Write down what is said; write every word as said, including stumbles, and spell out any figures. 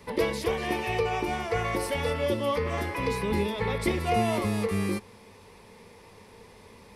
Se arrebota, estoy en la chica.